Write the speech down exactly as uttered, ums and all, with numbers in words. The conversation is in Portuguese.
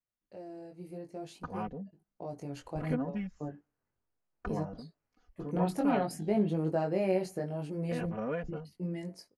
a viver até aos cinquenta Claro, ou até aos porque eu quarenta não ou o que disse. for. Exato. Claro, Porque porque nós nós também não sabes. sabemos, a verdade é esta, nós É, a mesmo verdade é essa. neste momento